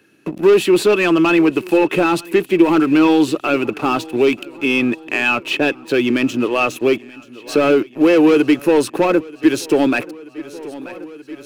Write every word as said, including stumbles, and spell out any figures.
Bruce, you were certainly on the money with the forecast, fifty to one hundred mils over the past week in our chat. So you mentioned it last week. So where were the big falls? Quite a bit of storm activity.